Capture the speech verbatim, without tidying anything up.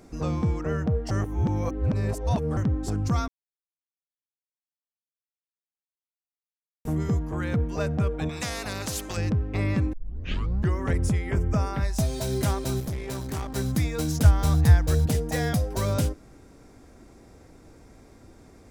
loader, cheerful is offer, so try food grip, let the banana split and go right to your thighs. Copperfield, Copperfield style, abracadabra.